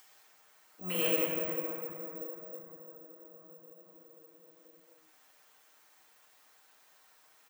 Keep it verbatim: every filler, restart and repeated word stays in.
Bien.